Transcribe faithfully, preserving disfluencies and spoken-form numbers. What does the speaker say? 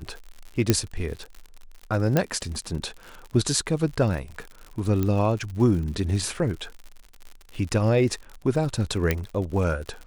he disappeared, and the next instant was discovered dying with a large wound in his throat. He died without uttering a word.